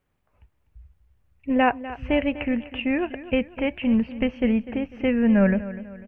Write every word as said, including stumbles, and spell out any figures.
La sériculture était une spécialité cévenole.